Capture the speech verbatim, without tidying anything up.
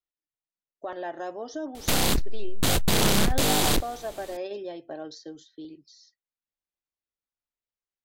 Quan la rabosa busca els grills, algú hi posa per a ella i per als seus fills.